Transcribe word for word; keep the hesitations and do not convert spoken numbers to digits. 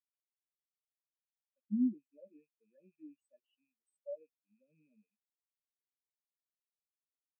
A few years later, the Rangers achieved a spot at the young women.